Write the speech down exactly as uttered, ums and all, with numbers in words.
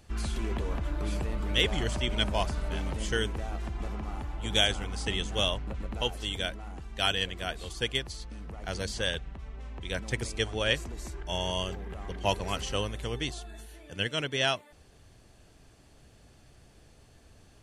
Maybe you're a Stephen F. Austin fan. I'm sure you guys are in the city as well. Hopefully you got, got in and got those tickets. As I said, we got tickets to give away on the Paul Gallant Show and the Killer Bees. And they're going to be out